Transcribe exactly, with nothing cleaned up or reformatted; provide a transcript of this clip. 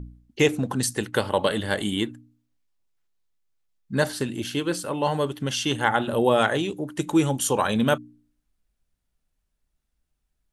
كيف مكنسة الكهرباء إلها إيد؟ نفس الإشي، بس اللهم بتمشيها على الأواعي وبتكويهم بسرعة، يعني ما